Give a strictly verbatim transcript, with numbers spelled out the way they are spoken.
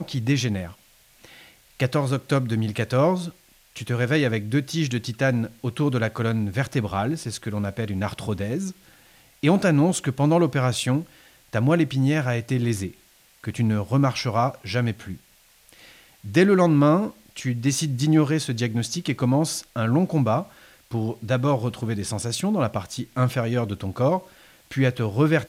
qui dégénère. quatorze octobre deux mille quatorze, tu te réveilles avec deux tiges de titane autour de la colonne vertébrale, c'est ce que l'on appelle une arthrodèse, et on t'annonce que pendant l'opération, ta moelle épinière a été lésée, que tu ne remarcheras jamais plus. Dès le lendemain, tu décides d'ignorer ce diagnostic et commences un long combat pour d'abord retrouver des sensations dans la partie inférieure de ton corps, puis à te revertir